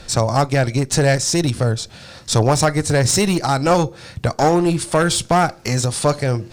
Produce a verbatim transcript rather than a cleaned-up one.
So I got to get to that city first. So once I get to that city, I know the only first spot is a fucking